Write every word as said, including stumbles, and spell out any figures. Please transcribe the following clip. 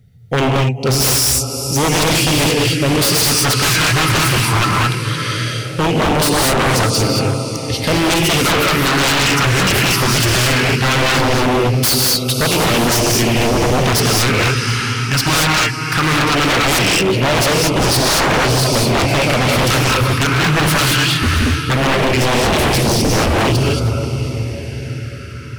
Und das ist sehr, sehr schwierig, man muss das Verfahren hat. Und man muss auch einsetzen. Ich kann nicht die Spotify gesehen, erstmal kann man aber nicht aufnehmen. Ich weiß, das ist was man macht, aber ich weiß, das ist komplett unfällig, wenn man irgendwie so